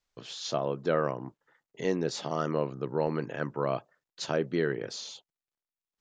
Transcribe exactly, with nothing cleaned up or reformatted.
of Solidarum in the time of the Roman Emperor Tiberius.